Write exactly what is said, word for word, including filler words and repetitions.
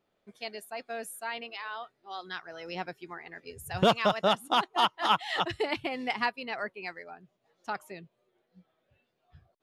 I'm Candace Sipos signing out. Well, not really. We have a few more interviews, so hang out with us. And happy networking, everyone. Talk soon.